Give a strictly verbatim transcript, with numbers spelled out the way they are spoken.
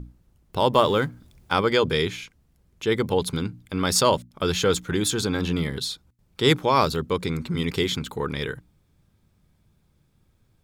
Paul Butler, Abigail Bache, Jacob Holtzman, and myself are the show's producers and engineers. Gabe Hua is our booking and communications coordinator.